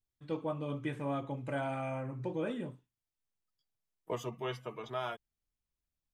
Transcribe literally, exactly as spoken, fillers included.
cuando empiezo a comprar un poco de ello. Por supuesto, pues nada.